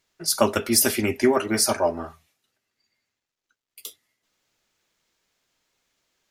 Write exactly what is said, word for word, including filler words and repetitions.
Fins que el tapís definitiu arribés a Roma.